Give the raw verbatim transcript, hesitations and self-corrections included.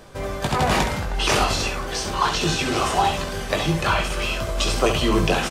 He loves you as much as you love Wayne, and he'd die for you, just like you would die for